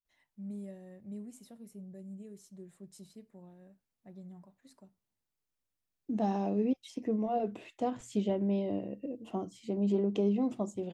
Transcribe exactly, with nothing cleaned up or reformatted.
Mais, euh, mais oui, c'est sûr que c'est une bonne idée aussi de le fructifier pour euh, bah, gagner encore plus, quoi. Bah oui, oui, tu sais que moi, plus tard, si jamais, euh, enfin, si jamais j'ai l'occasion, enfin, c'est